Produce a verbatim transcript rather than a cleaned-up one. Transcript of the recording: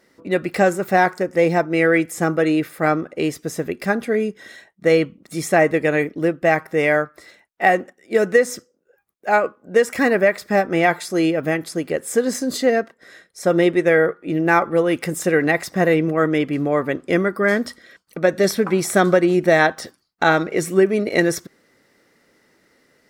You know, because the fact that they have married somebody from a specific country, they decide they're going to live back there. And, you know, this uh, this kind of expat may actually eventually get citizenship. So maybe they're you know, not really considered an expat anymore, maybe more of an immigrant. But this would be somebody that um, is living in a